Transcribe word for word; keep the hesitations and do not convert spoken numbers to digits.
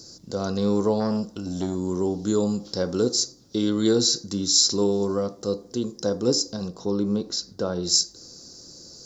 Daneuron, Neurobion tablets, Aerius Deslorellatine tablets, and Colimix Dice.